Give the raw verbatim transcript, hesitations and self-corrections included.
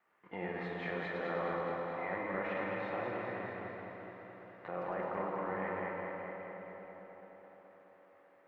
is just a hand brushing sight. The light go gray.